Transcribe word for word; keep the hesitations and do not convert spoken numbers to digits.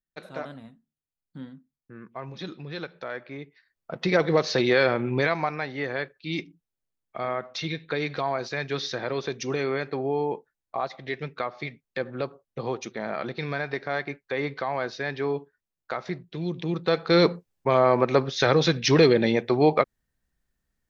लगता साधन है। हम्म। हम्म, और मुझे मुझे लगता है कि ठीक है, आपकी बात सही है। मेरा मानना ये है कि अ, ठीक है, कई गांव ऐसे हैं जो शहरों से जुड़े हुए हैं, तो वो आज की डेट में काफी डेवलप्ड हो चुके हैं। लेकिन मैंने देखा है कि कई गांव ऐसे हैं जो काफी दूर दूर तक अ, मतलब शहरों से जुड़े हुए नहीं है, तो वो